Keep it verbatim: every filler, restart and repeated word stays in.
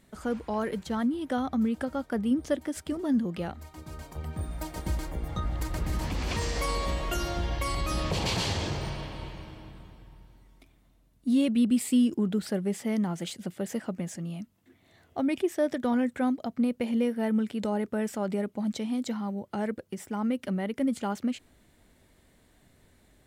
खब और जानिएगा अमेरिका का कदीम सर्कस क्यों बंद हो गया। ये बीबीसी उर्दू सर्विस है। नाज़िश ज़फ़र से खबरें सुनिए। अमेरिकी सदर डोनाल्ड ट्रंप अपने पहले गैर मुल्की दौरे पर सऊदी अरब पहुंचे हैं, जहां वो अरब इस्लामिक अमेरिकन इजलास में